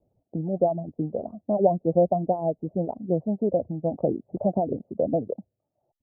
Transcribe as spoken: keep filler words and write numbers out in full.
离目标蛮近的啦。那网址会放在资讯栏，有兴趣的听众可以去看看脸书的内容。